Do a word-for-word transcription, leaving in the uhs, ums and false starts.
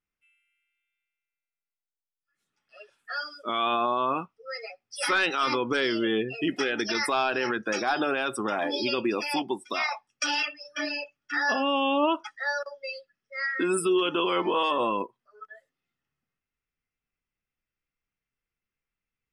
Aw. Sang Uncle Baby. He played the guitar and everything. I know that's right. He gonna be a superstar. Aw. This is so adorable.